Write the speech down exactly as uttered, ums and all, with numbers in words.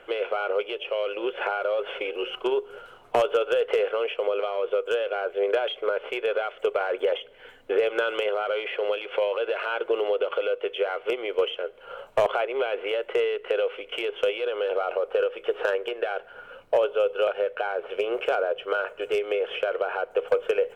محورهای چالوس، هراز، فیروزکوه، آزادراه تهران شمال و آزادراه قزوین دشت مسیر رفت و برگشت. ضمناً محورهای شمالی فاقد هر گونه مداخلات جوی می باشند. آخرین وضعیت ترافیکی سایر محورها، ترافیک سنگین در آزادراه قزوین، کرج، محدوده مهرشهر و حد فاصله